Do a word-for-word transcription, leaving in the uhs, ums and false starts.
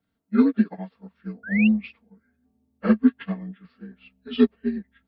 You're the author of your own story. Every challenge you face is a page